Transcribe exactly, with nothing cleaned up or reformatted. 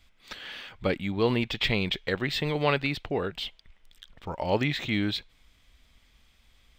But you will need to change every single one of these ports for all these queues